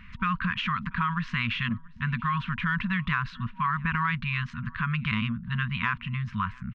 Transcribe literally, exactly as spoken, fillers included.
spell cut short the conversation, and the girls returned to their desks with far better ideas of the coming game than of the afternoon's lesson.